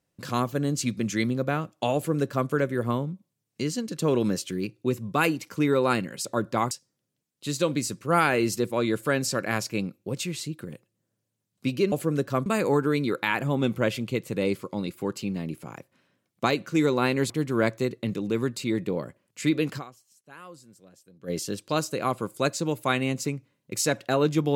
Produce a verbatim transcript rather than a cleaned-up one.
confidence you've been dreaming about, all from the comfort of your home, isn't a total mystery with Byte clear aligners. Our docs. Just don't be surprised if all your friends start asking, what's your secret? Begin all from the comfort by ordering your at-home impression kit today for only fourteen ninety-five. Byte clear aligners are directed and delivered to your door. Treatment costs thousands less than braces. Plus, they offer flexible financing, accept eligible